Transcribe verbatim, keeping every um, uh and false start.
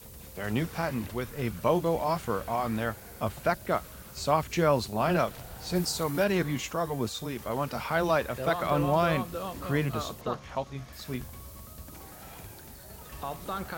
Their new patent with a BOGO offer on their Effeka soft gels lineup. Since so many of you struggle with sleep, I want to highlight Effeka Unwind, created to support healthy sleep. Alttan